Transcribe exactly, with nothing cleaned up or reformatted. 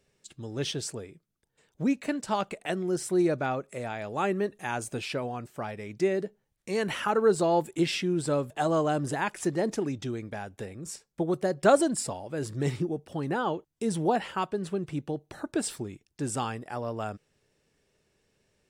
maliciously. We can talk endlessly about A I alignment, as the show on Friday did, and how to resolve issues of L L Ms accidentally doing bad things. But what that doesn't solve, as many will point out, is what happens when people purposefully design L L M.